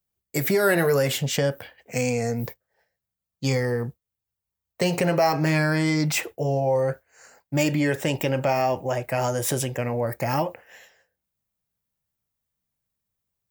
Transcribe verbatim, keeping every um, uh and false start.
if you're in a relationship and you're thinking about marriage, or maybe you're thinking about like, oh, this isn't going to work out,